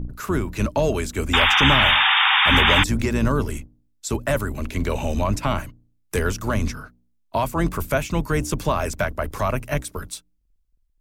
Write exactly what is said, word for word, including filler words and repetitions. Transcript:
Crew can always go the extra mile, and the ones who get in early so everyone can go home on time. There's Grainger, offering professional-grade supplies backed by product experts